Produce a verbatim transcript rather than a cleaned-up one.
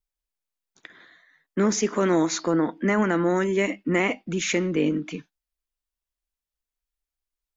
Non si conoscono né una moglie né discendenti.